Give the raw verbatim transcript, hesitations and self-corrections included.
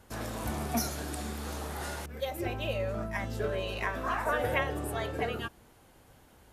Yes, I do, actually. Um, Chronic Cats is like cutting off